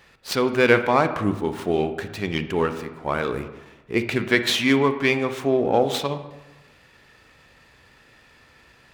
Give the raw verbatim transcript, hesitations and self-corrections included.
So that if I prove a fool, continued Dorothy quietly, it convicts you of being a fool also?